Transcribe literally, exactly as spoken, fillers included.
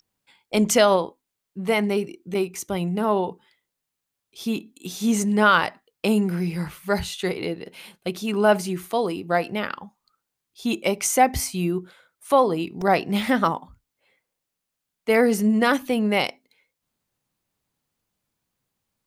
Until then they they explain, no, he he's not angry or frustrated. Like, he loves you fully right now. He accepts you fully right now. There is nothing that